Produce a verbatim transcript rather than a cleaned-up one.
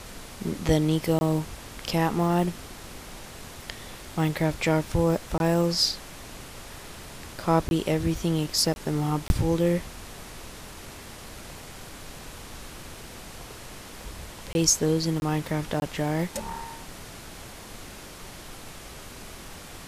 the Nico cat mod, Minecraft jar files, copy everything except the mob folder, paste those into Minecraft.jar,